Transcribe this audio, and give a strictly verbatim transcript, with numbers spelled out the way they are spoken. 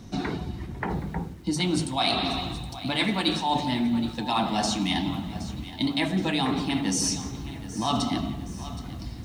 His name was Dwight, but everybody called him the God Bless You Man, and everybody on campus loved him.